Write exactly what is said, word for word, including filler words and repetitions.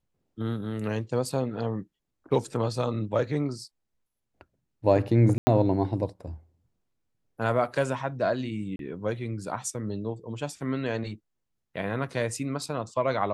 امم يعني انت مثلا أنا شفت مثلا فايكنجز. فايكنجز لا والله ما حضرته. انا بقى كذا حد قال لي فايكنجز احسن منه او مش احسن منه يعني. يعني انا كياسين مثلا اتفرج على